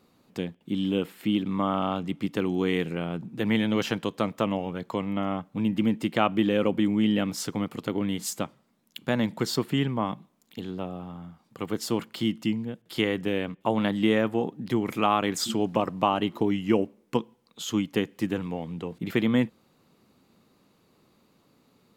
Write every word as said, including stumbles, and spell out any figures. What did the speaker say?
il film di Peter Weir del millenovecentottantanove con un indimenticabile Robin Williams come protagonista. Bene, in questo film il professor Keating chiede a un allievo di urlare il suo barbarico yop sui tetti del mondo. I riferimenti